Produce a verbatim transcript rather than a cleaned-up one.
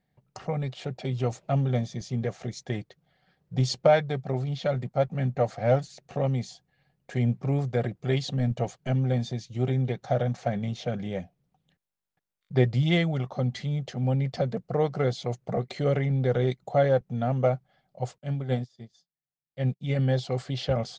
chronic shortage of ambulances in the Free State, despite the Provincial Department of Health's promise to improve the replacement of ambulances during the current financial year. The D A will continue to monitor the progress of procuring the required number of ambulances and E M S officials